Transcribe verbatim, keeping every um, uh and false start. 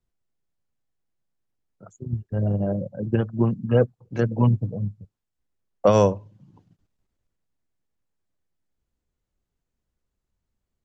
أصل أنت جاب جون جاب جاب جون في الانتر. اه.